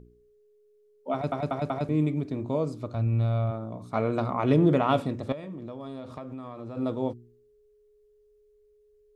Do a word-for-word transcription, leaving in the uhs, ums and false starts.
واحد واحد واحد واحد ليه نجمة إنقاذ، فكان آه، عل- علمني بالعافية، أنت فاهم اللي هو خدنا نزلنا جوه.